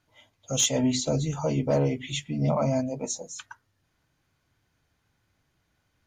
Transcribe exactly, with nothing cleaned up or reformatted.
تا شبیه سازی هایی برای پیش بینی آینده بسازیم.